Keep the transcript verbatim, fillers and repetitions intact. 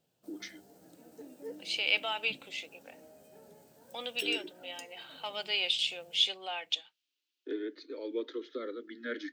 Şey, ebabil kuşu gibi. Onu Evet. biliyordum yani. Havada yaşıyormuş yıllarca. Evet, albatroslar da binlerce